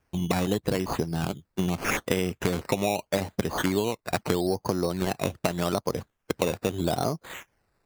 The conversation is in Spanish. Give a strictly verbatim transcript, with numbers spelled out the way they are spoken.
un baile tradicional, no sé, eh, que es como expresivo a que hubo colonia española por, este, por estos lados.